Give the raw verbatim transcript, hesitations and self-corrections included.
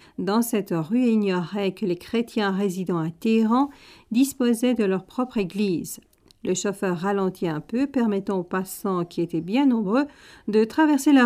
Dans cette rue, il ignorait que les chrétiens résidant à Téhéran disposaient de leur propre église. Le chauffeur ralentit un peu, permettant aux passants, qui étaient bien nombreux, de traverser la